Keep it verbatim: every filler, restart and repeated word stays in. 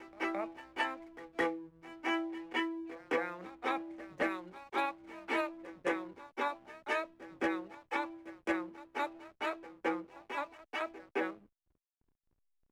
up, up, down, up, down, up, up, down, up, up, down, up, down, up, up, down, up, up, down.